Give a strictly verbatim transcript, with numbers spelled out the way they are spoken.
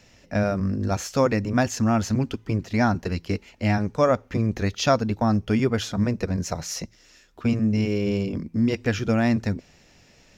ehm, la storia di Miles Morales è molto più intrigante, perché è ancora più intrecciata di quanto io personalmente pensassi. Quindi mi è piaciuto veramente